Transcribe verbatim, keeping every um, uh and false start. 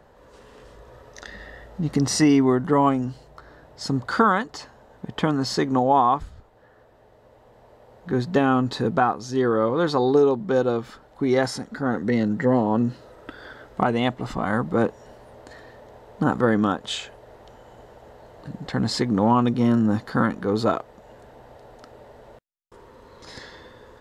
You can see we're drawing some current. We turn the signal off. It goes down to about zero. There's a little bit of quiescent current being drawn by the amplifier, but not very much. Turn the signal on again, the current goes up.